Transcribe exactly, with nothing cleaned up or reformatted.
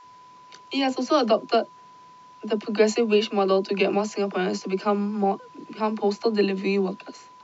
It has also adopted the progressive wage model to get more Singaporeans to become more become postal delivery workers.